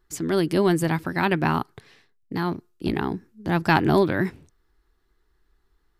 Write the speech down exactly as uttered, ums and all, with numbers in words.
some really good ones that I forgot about now, you know, that I've gotten older.